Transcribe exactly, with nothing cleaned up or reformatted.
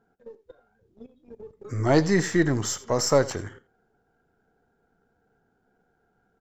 найди фильм спасатель